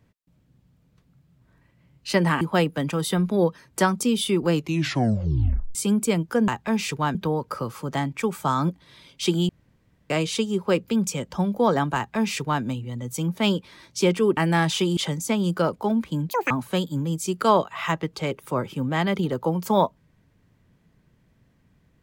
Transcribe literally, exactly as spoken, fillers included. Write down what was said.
圣塔议会本周宣布，将继续为低收入新建更百二十万多可负担住房。十一，该市议会并且通过两百二十万美元的经费，协助安纳市议呈现一个公平住房非营利机构 Habitat for Humanity 的工作。